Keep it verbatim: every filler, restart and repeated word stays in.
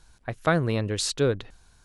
I finally understood.